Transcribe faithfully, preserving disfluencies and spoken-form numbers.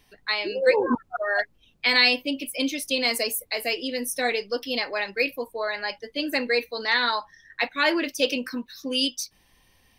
I'm grateful for. And I think it's interesting as I, as I even started looking at what I'm grateful for and like the things I'm grateful now, I probably would have taken complete